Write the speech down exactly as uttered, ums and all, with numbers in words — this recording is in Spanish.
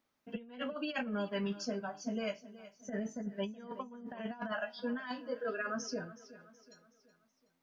El primer gobierno de Michelle Bachelet se desempeñó como encargada regional de programación.